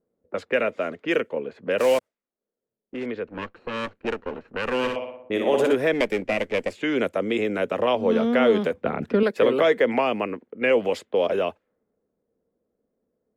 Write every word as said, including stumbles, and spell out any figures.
tässä kerätään kirkollisveroa, ihmiset maksaa kirkollisveroa, niin on se nyt hemmetin tärkeää syynätä, mihin näitä rahoja mm, käytetään. Kyllä, Siellä kyllä. on kaiken maailman neuvostoa ja